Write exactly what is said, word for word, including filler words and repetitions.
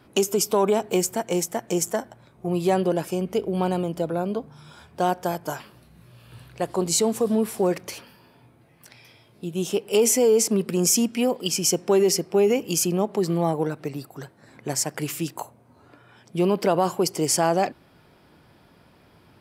esta historia, esta, esta, esta, humillando a la gente, humanamente hablando, ta, ta, ta. La condición fue muy fuerte. Y dije, ese es mi principio, y si se puede, se puede, y si no, pues no hago la película, la sacrifico. Yo no trabajo estresada.